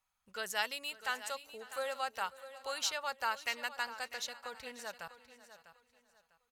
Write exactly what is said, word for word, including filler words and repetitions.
गजालींनी तांचो खूब वेळ वता, पयशे वता तेन्ना तांकां तशें कठीण जाता.